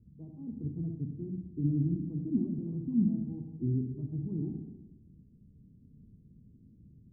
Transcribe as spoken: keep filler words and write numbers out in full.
tratar personas que estén en algún, cualquier lugar de la región bajo, eh, bajo fuego,